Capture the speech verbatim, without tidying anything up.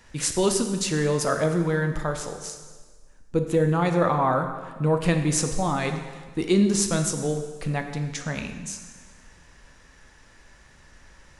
Explosive materials are everywhere in parcels, but there neither are, nor can be supplied, the indispensable connecting trains.